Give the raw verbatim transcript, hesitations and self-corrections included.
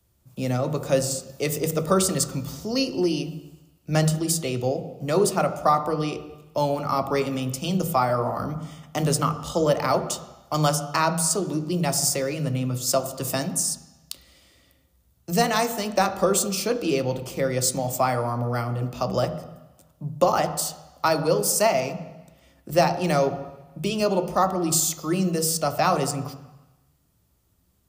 You know, because if, if the person is completely mentally stable, knows how to properly own, operate, and maintain the firearm, and does not pull it out unless absolutely necessary in the name of self-defense, then I think that person should be able to carry a small firearm around in public. But I will say that, you know, being able to properly screen this stuff out is inc-